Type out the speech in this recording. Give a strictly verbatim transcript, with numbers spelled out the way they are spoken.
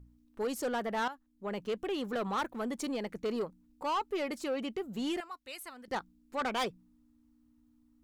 பொய் சொல்லாதடா. உனக்கு எப்படி இவ்ளோ மார்க் வந்துச்சுன்னு எனக்கு தெரியும். காப்பி அடிச்சு எழுதிட்டு வீரமா பேச வந்துட்டான். போடா டேய்.